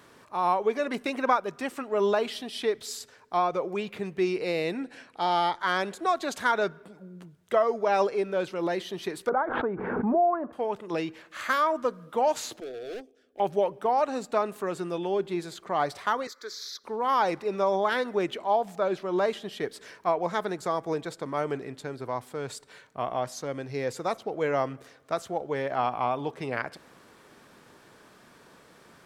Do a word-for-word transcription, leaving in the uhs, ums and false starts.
Uh, we're going to be thinking about the different relationships uh, that we can be in, uh, and not just how to go well in those relationships, but actually, more importantly, how the gospel of what God has done for us in the Lord Jesus Christ, how it's described in the language of those relationships. Uh, we'll have an example in just a moment in terms of our first uh, our sermon here. So that's what we're um, that's what we're uh, uh, looking at.